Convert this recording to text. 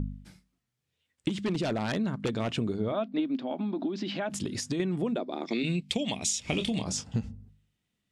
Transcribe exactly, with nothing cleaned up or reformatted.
Ich bin nicht allein, habt ihr gerade schon gehört. Neben Torben begrüße ich herzlichst den wunderbaren Thomas. Hallo Thomas.